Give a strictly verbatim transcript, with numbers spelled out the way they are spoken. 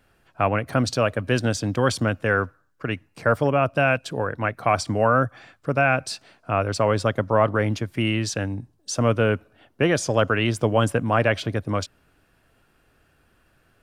Uh, when it comes to like a business endorsement, they're pretty careful about that, or it might cost more for that. Uh, there's always like a broad range of fees, and some of the biggest celebrities, the ones that might actually get the most